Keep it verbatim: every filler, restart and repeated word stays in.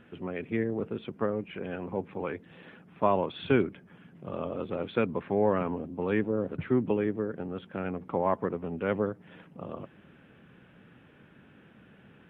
may adhere with this approach and hopefully follow suit. Uh, as I've said before, I'm a believer, a true believer in this kind of cooperative endeavor. Uh,